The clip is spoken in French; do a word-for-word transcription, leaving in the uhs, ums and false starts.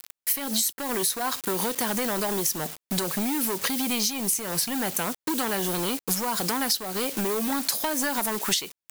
Faire du sport le soir peut retarder l'endormissement. Donc mieux vaut privilégier une séance le matin ou dans la journée, voire dans la soirée, mais au moins trois heures avant le coucher.